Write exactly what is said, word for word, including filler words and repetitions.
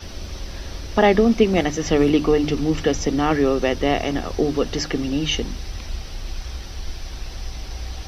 But I don't think we're necessarily going to move to a scenario where there's an overt discrimination.